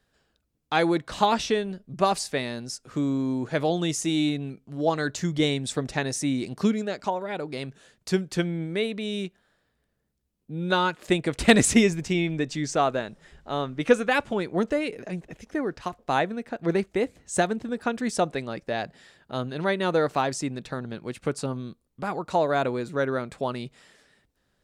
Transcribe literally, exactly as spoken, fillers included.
I would caution Buffs fans who have only seen one or two games from Tennessee, including that Colorado game, to to maybe not think of Tennessee as the team that you saw then. Um, because at that point, weren't they, I think they were top five in the country. Were they fifth, seventh in the country? Something like that. Um, and right now they're a five seed in the tournament, which puts them about where Colorado is, right around twenty.